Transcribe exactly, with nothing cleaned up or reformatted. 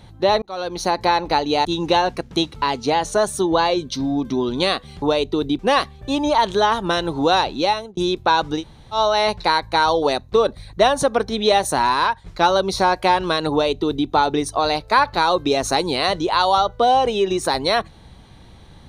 Dan kalau misalkan kalian tinggal ketik aja sesuai judulnya, Manhua itu di. Nah, ini adalah manhwa yang dipublish oleh Kakao Webtoon. Dan seperti biasa, kalau misalkan manhwa itu dipublish oleh Kakao, biasanya di awal perilisannya